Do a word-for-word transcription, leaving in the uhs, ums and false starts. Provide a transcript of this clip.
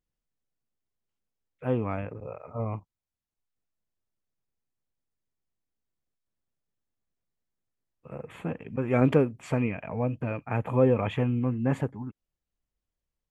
ايوه اه. ف... يعني انت ثانية، هو انت هتغير عشان الناس هتقول؟